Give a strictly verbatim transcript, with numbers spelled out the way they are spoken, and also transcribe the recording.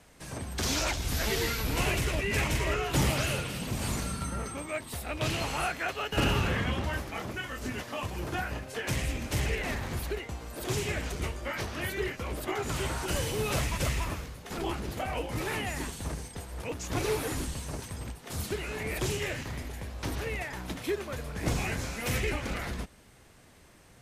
I've never seen a combo that intense! The fat lady is a fast one power! I'm gonna come back!